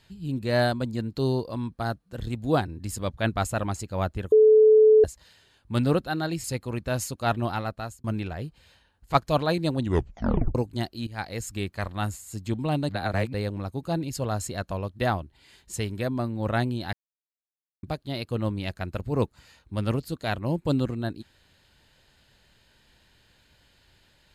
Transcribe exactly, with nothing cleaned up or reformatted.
hingga menyentuh empat ribuan disebabkan pasar masih khawatir. Menurut analis sekuritas Soekarno Alatas menilai, faktor lain yang menyebabkan buruknya I H S G karena sejumlah negara yang melakukan isolasi atau lockdown, sehingga mengurangi dampaknya ekonomi akan terpuruk. Menurut Soekarno, penurunan